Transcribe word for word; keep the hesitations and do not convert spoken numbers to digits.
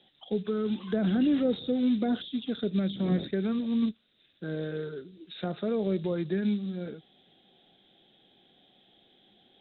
خب در همین راستا اون بخشی که خدمت شما عرض کردم، اون سفر آقای بایدن